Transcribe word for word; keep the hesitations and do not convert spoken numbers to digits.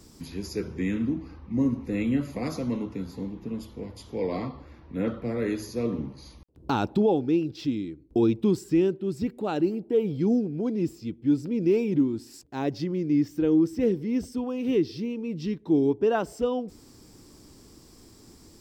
recebendo, mantenha, faça a manutenção do transporte escolar, né, para esses alunos. Atualmente, oitocentos e quarenta e um municípios mineiros administram o serviço em regime de cooperação